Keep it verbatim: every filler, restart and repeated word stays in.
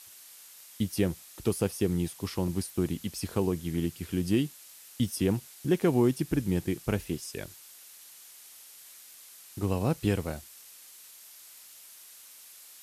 И тем, кто совсем не искушен в истории и психологии великих людей, и тем, для кого эти предметы – профессия. Глава первая.